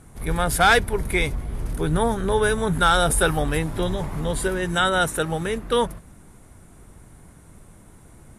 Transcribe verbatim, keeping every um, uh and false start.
¿Qué más hay? Porque pues no, no vemos nada hasta el momento, no, no se ve nada hasta el momento.